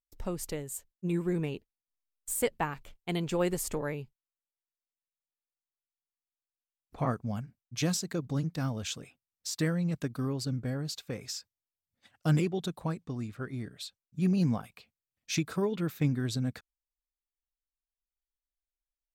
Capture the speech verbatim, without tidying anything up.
Post is, new roommate. Sit back and enjoy the story. Part one. Jessica blinked owlishly, staring at the girl's embarrassed face, unable to quite believe her ears. You mean like... She curled her fingers in a...